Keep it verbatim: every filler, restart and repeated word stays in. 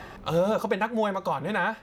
เออเขาเป็นนักมวยมาก่อนด้วยนะ